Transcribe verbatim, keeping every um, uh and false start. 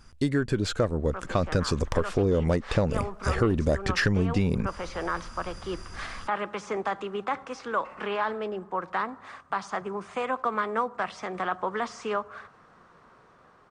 Eager to discover what the contents of the portfolio might tell me, I hurried back to Trimley Dean. La representativitat, que és lo realment important, passa d'un zero coma nou per cent de la població